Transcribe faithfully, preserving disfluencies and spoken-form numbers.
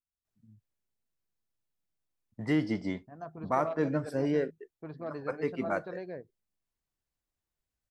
जी जी जी। है ना। फिर उसके बात तो बाद एकदम सही है। रिजर्वेशन फिर उसके बाद पते रिजर्वेशन की वाले बात है। चले गए।